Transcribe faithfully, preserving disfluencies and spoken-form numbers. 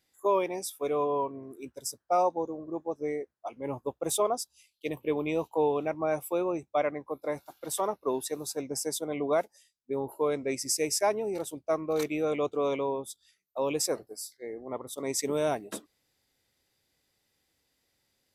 jóvenes fueron interceptados por un grupo de al menos dos personas, quienes prevenidos con arma de fuego disparan en contra de estas personas, produciéndose el deceso en el lugar de un joven de dieciséis años y resultando herido el otro de los adolescentes, eh, una persona de diecinueve años.